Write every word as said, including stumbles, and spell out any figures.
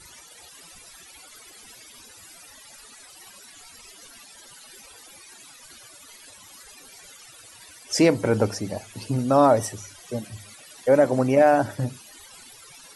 Siempre tóxica, no a veces, siempre. Es una comunidad,